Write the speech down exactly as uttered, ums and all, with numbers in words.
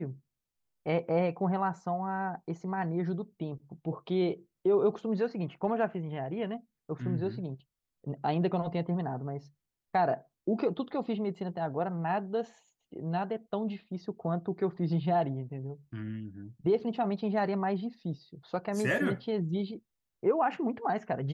é, é com relação a esse manejo do tempo, porque eu, eu costumo dizer o seguinte, como eu já fiz engenharia, né? Eu costumo dizer o Uhum. seguinte, ainda que eu não tenha terminado, mas, cara, o que, eu- tudo que eu fiz de medicina até agora, nada, se- nada é tão difícil quanto o que eu fiz de engenharia, entendeu? Uhum. Definitivamente a engenharia é mais difícil, só que a medicina Sério? te exige, eu acho muito mais, cara,